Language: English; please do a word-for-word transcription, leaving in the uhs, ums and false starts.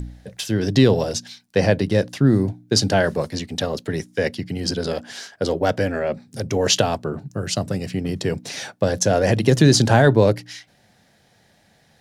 through the deal was they had to get through this entire book. As you can tell, it's pretty thick. You can use it as a as a weapon or a, a doorstop or or something if you need to. But uh, they had to get through this entire book